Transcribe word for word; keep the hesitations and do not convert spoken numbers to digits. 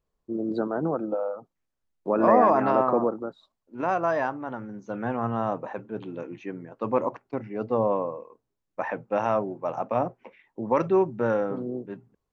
من زمان ولا ولا اه يعني على انا كبر بس؟ لا لا يا عم، انا من زمان وانا بحب ال- الجيم، يعتبر اكتر رياضة بحبها وبلعبها. وبرضو ب... مم.